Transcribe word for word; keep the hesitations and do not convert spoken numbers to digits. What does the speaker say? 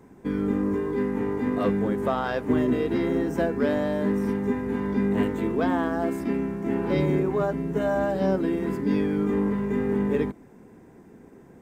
of point five when it is at rest. And you ask, hey, what the hell is mu? It